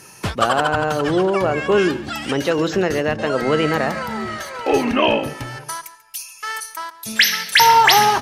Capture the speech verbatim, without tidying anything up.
బా ఊ అంకుల్ మంచిగా కూర్చున్నారు యథార్థంగా బో తిన్నారా?